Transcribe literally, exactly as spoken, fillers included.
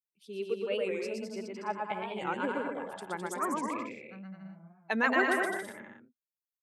he would wait where he didn't have any underwear left to run his laundry. Mm-hmm. And that worked for him.